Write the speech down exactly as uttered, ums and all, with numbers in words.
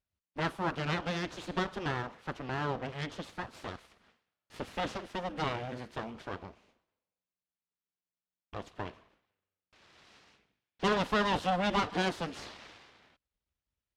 Therefore, do not be anxious about tomorrow, for tomorrow will be anxious for itself. Sufficient for the day is its own trouble. Let's pray. Heavenly Father, as we read that passage,